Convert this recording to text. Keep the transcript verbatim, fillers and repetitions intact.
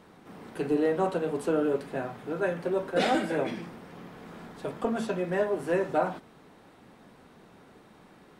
כדי ליהנות אני רוצה לא להיות קיים. לא יודע, אם אתה לא קיים, זהו. עכשיו, כל מה שאני אומר זה בא